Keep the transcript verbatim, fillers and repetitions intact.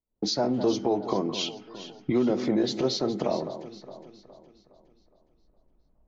mitjançant dos balcons i una finestra central.